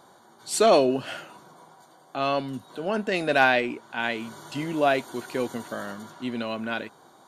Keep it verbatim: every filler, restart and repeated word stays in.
So, um, the one thing that I I do like with Kill Confirmed, even though I'm not a